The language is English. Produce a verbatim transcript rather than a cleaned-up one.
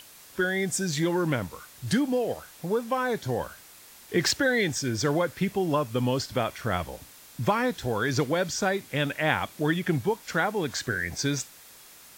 Experiences you'll remember. Do more with Viator. Experiences are what people love the most about travel. Viator is a website and app where you can book travel experiences